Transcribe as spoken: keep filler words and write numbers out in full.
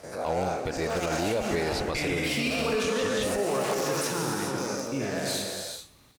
aún perdiendo la liga, pues va a ser el